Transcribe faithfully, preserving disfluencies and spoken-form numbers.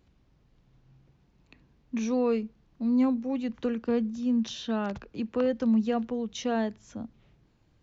джой у меня будет только один шаг и поэтому я получается